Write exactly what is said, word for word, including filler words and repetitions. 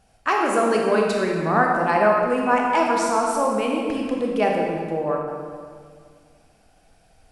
I was only going to remark that I don't believe I ever saw so many people together before.